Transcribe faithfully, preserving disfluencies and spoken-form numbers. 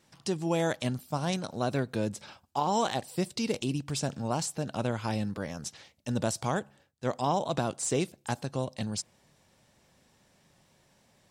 activewear and fine leather goods, all at fifty to eighty percent less than other high-end brands. And the best part? They're all about safe, ethical, and responsible.